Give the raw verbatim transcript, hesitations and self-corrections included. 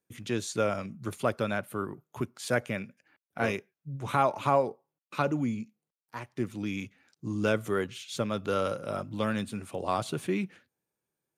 you can just um, reflect on that for a quick second. I how how how do we actively leverage some of the uh, learnings in philosophy